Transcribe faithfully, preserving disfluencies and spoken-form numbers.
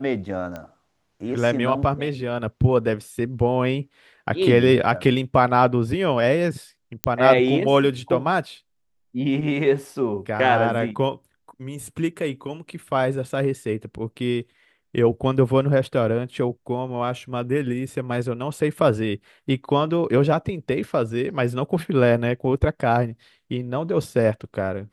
Parmegiana. Esse Filé mignon à não tem. parmegiana. Pô, deve ser bom, hein? Que Aquele, isso? aquele empanadozinho, é esse? É Empanado com molho esse? de Com... tomate? Isso, cara, Cara, assim. co- me explica aí como que faz essa receita, porque eu, quando eu vou no restaurante, eu como, eu acho uma delícia, mas eu não sei fazer. E quando eu já tentei fazer, mas não com filé, né? Com outra carne, e não deu certo, cara.